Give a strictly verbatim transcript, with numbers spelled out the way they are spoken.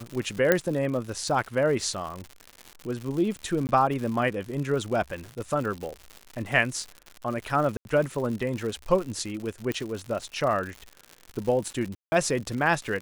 which bears the name of the Sakvari song, was believed to embody the might of Indra's weapon, the thunderbolt, and hence, on account of the dreadful and dangerous potency with which it was thus charged, the bold student who essayed to master it